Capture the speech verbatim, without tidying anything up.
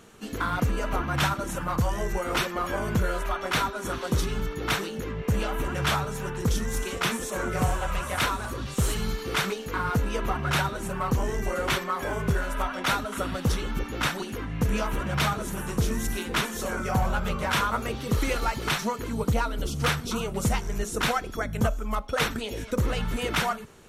I be about my dollars in my own world with my own girls popping collars. I'm a G. We be off in the dollars with the juice, get loose on y'all. I make it holler. See me, I be about my dollars in my own world with my own girls popping collars. I'm a G. We be off in the dollars with the juice, get loose on y'all. I make it holler. I make it feel like you're drunk. You a gallon of straight gin. What's happening? It's a party cracking up in my playpen. The playpen party.